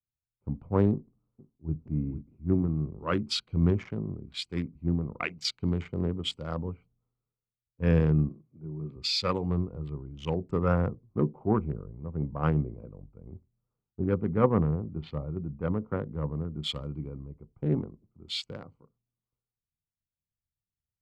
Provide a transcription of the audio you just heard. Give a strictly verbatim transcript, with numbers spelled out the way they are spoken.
complaint with the Human Rights Commission, the State Human Rights Commission they've established, and there was a settlement as a result of that. No court hearing, nothing binding, I don't think. But yet the governor decided, the Democrat governor decided to go ahead and make a payment to the staffer.